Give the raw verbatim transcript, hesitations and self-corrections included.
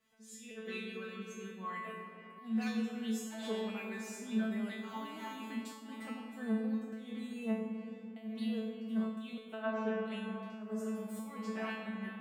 to see the baby when it was newborn, and, and that was really special when I was, you know, they were like, oh yeah, you can totally come over and hold the baby and, and be with, you know, be with us, and, and I was looking forward to that. And